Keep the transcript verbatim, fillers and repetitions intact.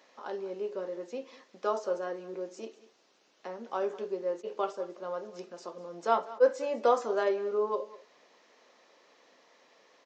अलिअलि गरेर चाहिँ दस हजार युरो चाहिँ एन्ड अल टुगेदर चाहिँ एक वर्षभित्रमा चाहिँ जित्न सक्नुहुन्छ। यो चाहिँ दस हजार युरो